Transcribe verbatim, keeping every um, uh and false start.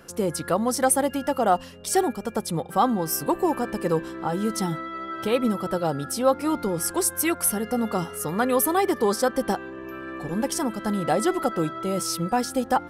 して時間も知らされていたから、記者の方たちもファンもすごく多かったけど、あゆちゃん、警備の方が道を開けようと少し強くされたのか、そんなに押さないでとおっしゃってた。転んだ記者の方に大丈夫かと言って心配していた。